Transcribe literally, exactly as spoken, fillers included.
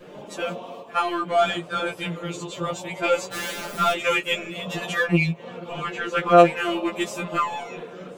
to power by the theme crystals for us because, uh, you know, in Into the Journey, Voyager's like, well, you know, what gets them home